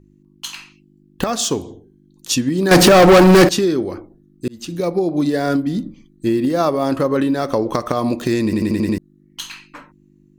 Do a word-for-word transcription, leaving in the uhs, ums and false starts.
Taso kibiina kya bwannakyewa ekigaba obuyambi eri abantu abalina akawuka ka mukenene.